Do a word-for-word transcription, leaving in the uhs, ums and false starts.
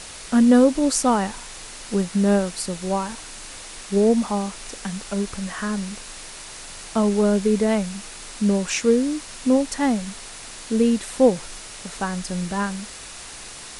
A noble sire, with nerves of wire, warm heart and open hand, a worthy dame, nor shrew nor tame, lead forth the phantom band.